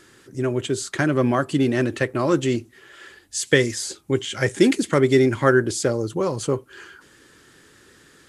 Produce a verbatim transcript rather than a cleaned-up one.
you know, which is kind of a marketing and a technology space, which I think is probably getting harder to sell as well. So